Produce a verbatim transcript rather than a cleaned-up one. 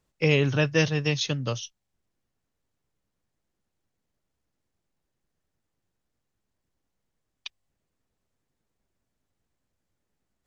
El Red Dead Redemption dos.